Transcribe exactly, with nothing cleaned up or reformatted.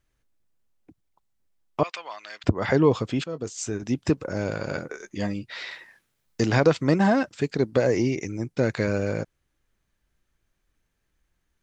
اه طبعا هي بتبقى حلوه وخفيفه، بس دي بتبقى يعني الهدف منها فكره بقى ايه، ان انت